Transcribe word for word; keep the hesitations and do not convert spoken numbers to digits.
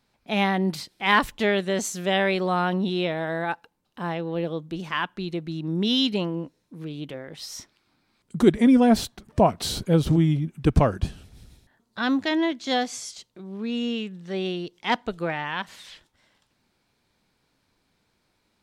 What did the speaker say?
And after this very long year, I will be happy to be meeting readers. Good. Any last thoughts as we depart? I'm going to just read the epigraph.